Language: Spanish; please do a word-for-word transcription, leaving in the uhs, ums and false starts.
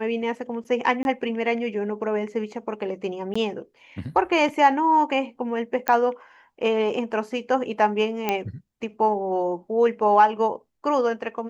me vine hace como seis años, el primer año yo no probé el ceviche porque le tenía miedo, Ujú. porque decía, no, que es como el pescado eh, en trocitos y también eh, Ujú. tipo pulpo o algo crudo, entre comillas.